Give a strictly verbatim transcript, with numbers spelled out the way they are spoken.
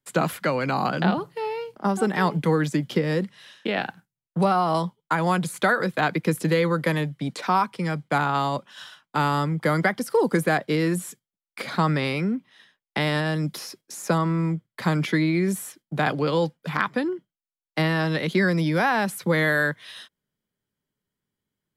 stuff going on. Okay. I was okay. an outdoorsy kid. Yeah. Well, I wanted to start with that because today we're going to be talking about um, going back to school because that is coming, and some countries that will happen. And here in the U S where